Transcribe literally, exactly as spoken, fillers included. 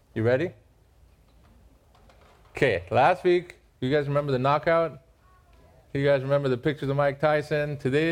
You ready? Okay, last week, you guys remember the knockout? You guys remember the pictures of Mike Tyson? Today